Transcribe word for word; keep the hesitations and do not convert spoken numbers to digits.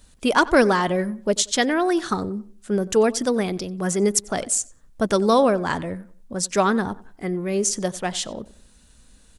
The upper ladder, which generally hung from the door to the landing, was in its place, but the lower ladder was drawn up and raised to the threshold.